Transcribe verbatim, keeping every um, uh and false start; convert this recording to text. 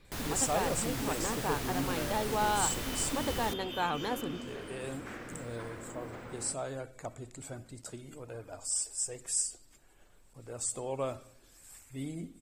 มาตรการให้ถอดหน้ากากอนามัยได้ว่ามาตรการดังกล่าวน่าสนใจfra Jesaja kapittel femtitre og det er vers seks. Og der står det: Vi